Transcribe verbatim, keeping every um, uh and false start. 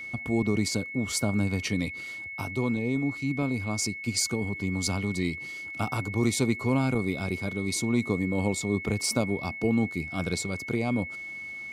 a pôdoryse ústavnej väčšiny. A do nej mu chýbali hlasy Kiskovho týmu Za ľudí. A ak Borisovi Kollárovi a Richardovi Sulíkovi mohol svoju predstavu a ponuky adresovať priamo,